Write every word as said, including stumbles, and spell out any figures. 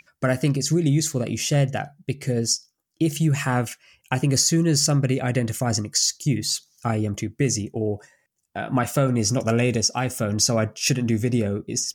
But I think it's really useful that you shared that, because if you have, I think as soon as somebody identifies an excuse, that is I'm too busy, or uh, my phone is not the latest iPhone, so I shouldn't do video, it's